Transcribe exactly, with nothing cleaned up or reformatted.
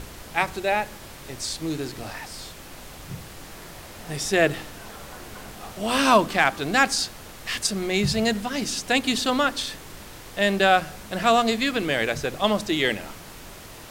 After that, it's smooth as glass. They said, wow, Captain, that's that's amazing advice. Thank you so much. And uh, and how long have you been married? I said, almost a year now.